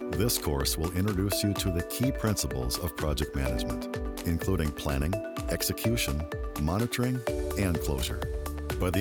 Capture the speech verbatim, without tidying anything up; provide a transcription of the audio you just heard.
This course will introduce you to the key principles of project management, including planning, execution, monitoring, and closure.